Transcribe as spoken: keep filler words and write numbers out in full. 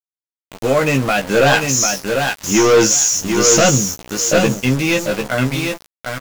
Born in Madras, Born in Madras. He was he the was son, the son of an Indian, of an Indian